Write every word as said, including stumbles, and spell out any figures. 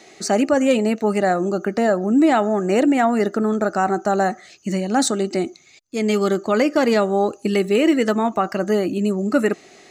சரிபாதியாக இணைய போகிற உங்ககிட்ட உண்மையாகவும் நேர்மையாகவும் இருக்கணுன்ற காரணத்தால் இதையெல்லாம் சொல்லிட்டேன். என்னை ஒரு கொலைக்காரியாவோ இல்லை வேறு விதமாக பார்க்குறது இனி உங்கள் விருப்பம்.